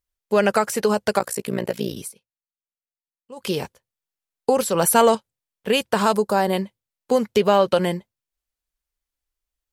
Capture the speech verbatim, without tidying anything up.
vuonna kaksituhattakaksikymmentäviisi. Lukijat: Ursula Salo, Riitta Havukainen, Puntti Valtonen,